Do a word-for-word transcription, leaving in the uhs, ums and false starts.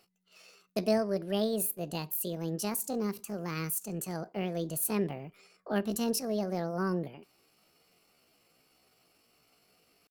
The bill would raise the debt ceiling just enough to last until early December, or potentially a little longer.